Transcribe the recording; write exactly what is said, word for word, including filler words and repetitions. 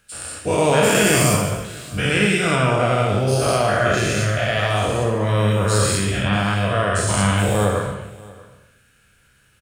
Well, me, you know, we'll start at University and I